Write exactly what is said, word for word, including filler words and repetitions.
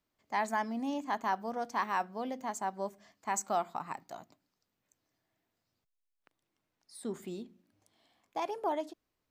در زمینه تطور و تحول تصوف تذکار خواهد داد. صوفی در این باره که